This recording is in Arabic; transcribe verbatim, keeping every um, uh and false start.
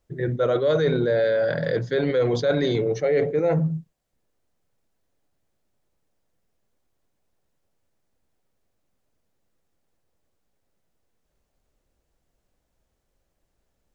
للدرجات ال- الفيلم مسلي ومشيق كده.